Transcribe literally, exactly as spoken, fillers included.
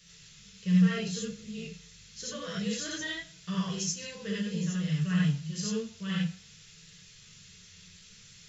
can fly. So you, so useless eh? Or it's still relevant in some airline. So why?